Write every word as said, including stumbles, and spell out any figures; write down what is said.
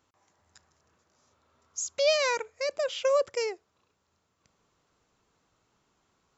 сбер это шутка